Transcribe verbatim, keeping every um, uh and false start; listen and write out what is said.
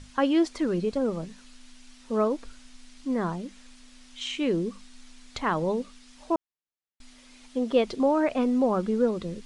I used to read it over. Rope, knife, shoe, towel, horse, and get more and more bewildered.